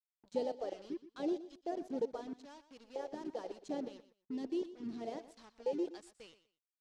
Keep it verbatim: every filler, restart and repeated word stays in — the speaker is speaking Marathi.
जलपर्णी आणि इतर झुडपांच्या हिरव्यागार गालिच्याने नदी उन्हाळ्यात झाकलेली असते.